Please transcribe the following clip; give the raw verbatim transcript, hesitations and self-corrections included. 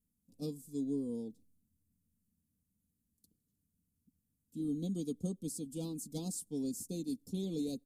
of the world. If you remember the purpose of John's Gospel, it's stated clearly at